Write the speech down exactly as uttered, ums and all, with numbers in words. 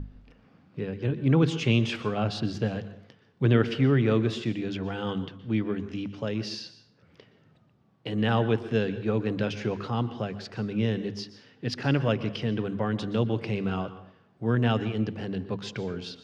Yeah, you know, you know what's changed for us is that when there were fewer yoga studios around, we were the place. And now with the yoga industrial complex coming in, it's it's kind of like akin to when Barnes and Noble came out. We're now the independent bookstores